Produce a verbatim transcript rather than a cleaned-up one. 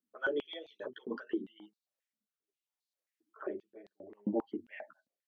ตอนนั้นนี่ก็ยังเห็นทำตัวปกติดีใครจะไปรู้เราก็คิดแบบนั้น